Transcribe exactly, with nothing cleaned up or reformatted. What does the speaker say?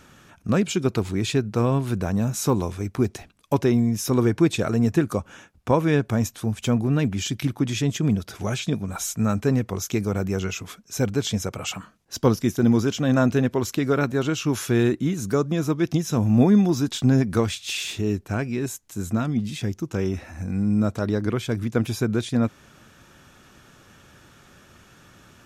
No i przygotowuje się do wydania solowej płyty. O tej solowej płycie, ale nie tylko, powie Państwu w ciągu najbliższych kilkudziesięciu minut właśnie u nas na antenie Polskiego Radia Rzeszów. Serdecznie zapraszam. Z polskiej sceny muzycznej na antenie Polskiego Radia Rzeszów i zgodnie z obietnicą mój muzyczny gość. Tak jest z nami dzisiaj tutaj Natalia Grosiak. Witam Cię serdecznie.